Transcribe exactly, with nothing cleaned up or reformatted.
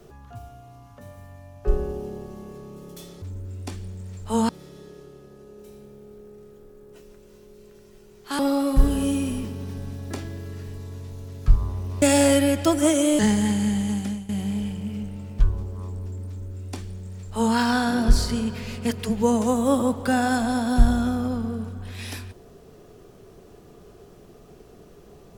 Oh, así es tu boca.